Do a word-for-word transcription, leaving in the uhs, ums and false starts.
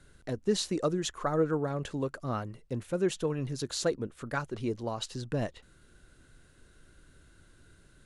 At this the others crowded around to look on, and Featherstone in his excitement forgot that he had lost his bet.